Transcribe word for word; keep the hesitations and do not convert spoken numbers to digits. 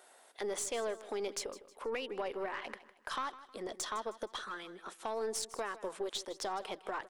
And the sailor pointed to a great white rag, caught in the top of the pine, a fallen scrap of which the dog had brought